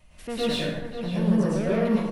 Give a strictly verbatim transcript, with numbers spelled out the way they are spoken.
Fisher, and he was wearing